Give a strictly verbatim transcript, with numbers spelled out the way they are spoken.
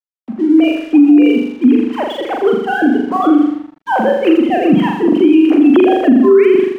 Texting me. You've touched a couple of times at once. Other things having happened to you, can you give us a brief?